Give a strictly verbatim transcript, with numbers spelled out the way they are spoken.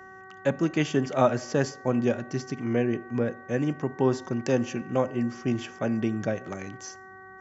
Applications are assessed on their artistic merit, but any proposed content should not infringe funding guidelines.